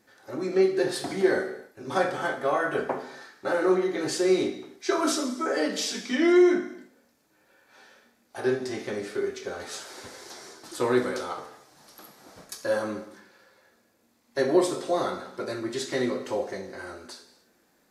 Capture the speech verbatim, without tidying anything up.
And we made this beer in my back garden. Now I know you're going to say, show us some footage, so cute. I didn't take any footage, guys. Sorry about that. Um, it was the plan, but then we just kind of got talking and